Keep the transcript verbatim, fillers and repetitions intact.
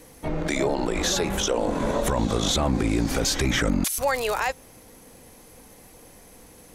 The only safe zone from the zombie infestation. Warn you, I've